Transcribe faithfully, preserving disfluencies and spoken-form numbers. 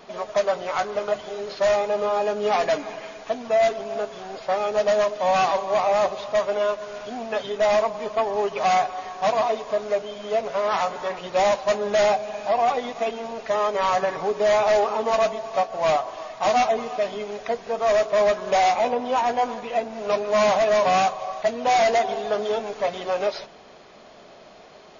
القلم علم الإنسان ما لم يعلم كلا إن الإنسان ليطغى أن رآه استغنى إن إلى ربك الرجعى أرأيت الذي ينهى عبدا إذا صلى أرأيت إن كان على الهدى أو أمر بالتقوى أرأيت إن كذب وتولى ألم يعلم بأن الله يرى كلا لئن لم ينته لنسفعا